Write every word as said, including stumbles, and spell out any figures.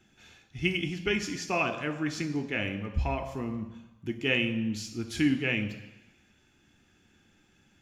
He he's basically started every single game apart from the games, the two games.